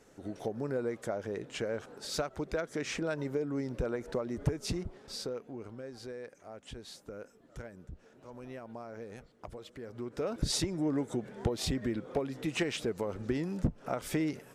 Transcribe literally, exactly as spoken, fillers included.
cu comunele care cer. S-ar putea că și la nivelul intelectualității să urmeze acest trend. România mare a fost pierdută. Singurul lucru posibil, politicește vorbind, ar fi